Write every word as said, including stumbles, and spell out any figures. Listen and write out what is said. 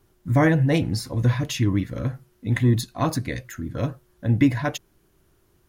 Variant names of the Hatchie River include Arteget River and Big Hatchie.